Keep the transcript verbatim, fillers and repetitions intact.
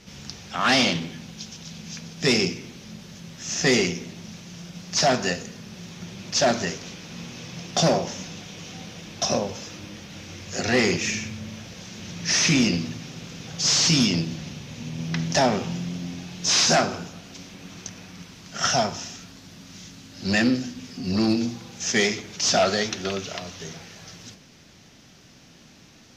عين ب ف صاد صاد قاف قاف ريش شين سين تاو ساو خاف ميم نون ف صاد. Those are there.